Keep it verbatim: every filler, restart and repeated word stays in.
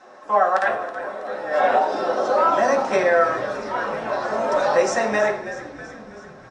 Far right. Medicare, they say Medicare.